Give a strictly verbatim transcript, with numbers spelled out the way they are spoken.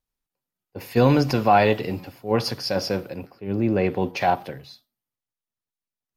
The film is divided into four successive and clearly labelled chapters.